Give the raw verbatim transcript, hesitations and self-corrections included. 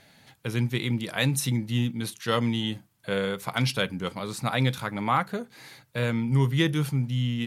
sind wir eben die einzigen, die Miss Germany äh, veranstalten dürfen. Also es ist eine eingetragene Marke. Ähm, nur wir dürfen die